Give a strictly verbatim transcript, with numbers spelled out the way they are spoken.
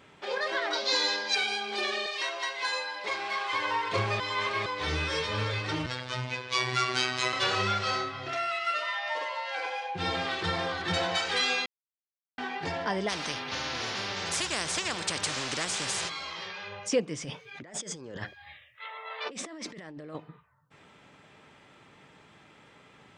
Adelante. Siga, siga, muchacho. Gracias. Siéntese. Gracias, señora. Estaba esperándolo.